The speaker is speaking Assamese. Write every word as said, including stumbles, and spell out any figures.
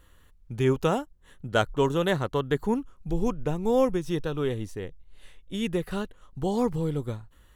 দেউতা, ডাক্তৰজনে হাতত দেখোন বহুত ডাঙৰ বেজী এটা লৈ আহিছে। ই দেখাত বৰ ভয়লগা।